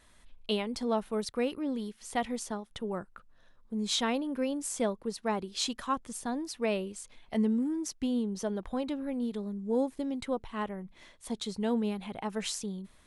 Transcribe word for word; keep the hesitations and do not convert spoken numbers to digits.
and, to Lafour's great relief, set herself to work. When the shining green silk was ready, she caught the sun's rays and the moon's beams on the point of her needle and wove them into a pattern such as no man had ever seen.